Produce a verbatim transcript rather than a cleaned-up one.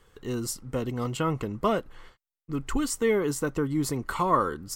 is betting on Junkin. But the twist there is that they're using cards